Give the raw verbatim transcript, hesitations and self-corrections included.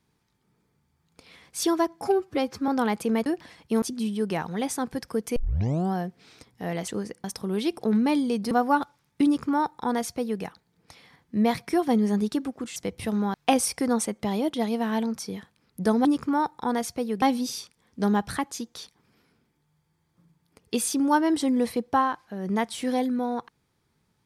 Si on va complètement dans la thématique et on dit du yoga, on laisse un peu de côté euh, euh, la chose astrologique, on mêle les deux, on va voir uniquement en aspect yoga. Mercure va nous indiquer beaucoup de choses purement. Est-ce que dans cette période, j'arrive à ralentir ? Dans ma, uniquement en aspect yoga, ma vie, dans ma pratique. Et si moi-même, je ne le fais pas euh, naturellement,